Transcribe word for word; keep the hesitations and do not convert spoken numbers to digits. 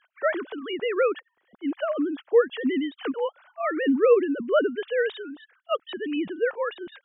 Certainly they wrote, in Solomon's porch and in his temple, Arvin rode in the blood of the Saracens, up to the knees of their horses.